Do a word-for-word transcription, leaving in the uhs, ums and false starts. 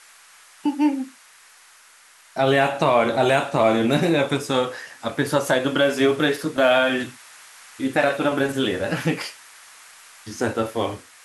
Aleatório, aleatório, né? A pessoa, a pessoa sai do Brasil para estudar literatura brasileira, de certa forma.